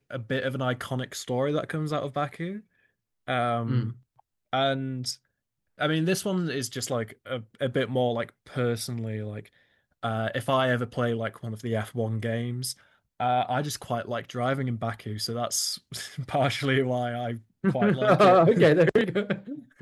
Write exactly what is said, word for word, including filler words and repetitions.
a bit of an iconic story that comes out of Baku. Um, mm. And I mean, this one is just like a, a bit more like personally, like uh, if I ever play like one of the F one games, uh, I just quite like driving in Baku. So that's partially why I quite like it. Okay, there we go.